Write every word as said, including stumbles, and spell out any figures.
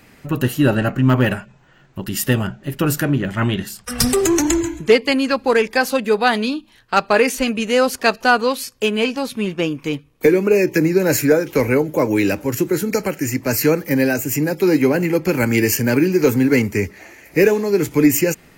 protegida de la primavera. Notistema, Héctor Escamilla Ramírez. Detenido por el caso Giovanni, aparece en videos captados en el dos mil veinte. El hombre detenido en la ciudad de Torreón, Coahuila, por su presunta participación en el asesinato de Giovanni López Ramírez en abril de dos mil veinte, era uno de los policías